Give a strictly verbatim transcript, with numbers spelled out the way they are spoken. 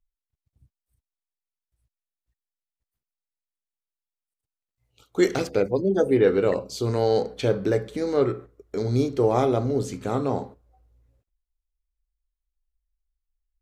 Qui, aspetta, fammi capire però, sono, cioè Black Humor unito alla musica, no?